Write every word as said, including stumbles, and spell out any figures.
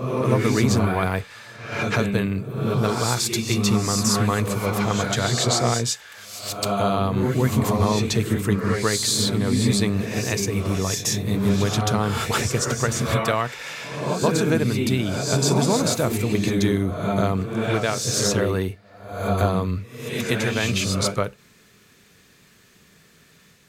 Another reason why I have been, in the last eighteen months, mindful of how much I exercise, um, working from home, taking frequent breaks, you know, using an S A D light in, in wintertime when it gets depressingly dark. Lots of vitamin D. Uh, so there's a lot of stuff that we can do um, without necessarily um, interventions, but